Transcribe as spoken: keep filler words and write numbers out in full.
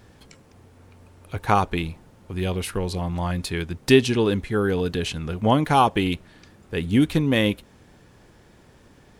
a copy of the Elder Scrolls Online two, the digital Imperial Edition, the one copy that you can make